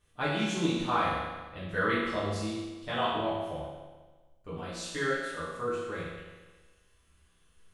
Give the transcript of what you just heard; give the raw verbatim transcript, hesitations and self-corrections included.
I'm usually tired and very clumsy, cannot walk far, but my spirits are first rate.